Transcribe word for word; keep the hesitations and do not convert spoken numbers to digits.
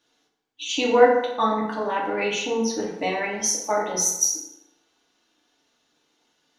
She worked on collaborations with various artists.